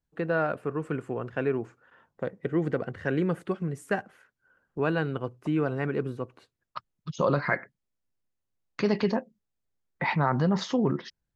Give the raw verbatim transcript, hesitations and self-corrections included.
كده في الروف اللي فوق، هنخليه روف. طيب الروف ده بقى نخليه مفتوح من السقف، ولا نغطيه، ولا نعمل ايه بالظبط؟ بص اقول لك حاجه، كده كده احنا عندنا فصول